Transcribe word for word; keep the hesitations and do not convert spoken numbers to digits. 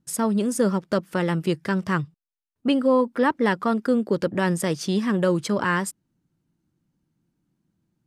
sau những giờ học tập và làm việc căng thẳng. Bingo Club là con cưng của tập đoàn giải trí hàng đầu châu Á.